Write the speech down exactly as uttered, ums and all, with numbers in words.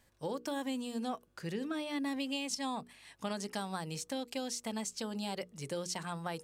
オートアベニューの車屋ナビゲーション。この時間は西東京市田無町にある自動車販売